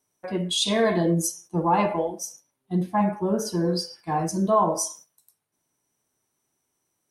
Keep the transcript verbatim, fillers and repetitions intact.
directed Sheridan's "The Rivals" and Frank Loesser's "Guys and Dolls".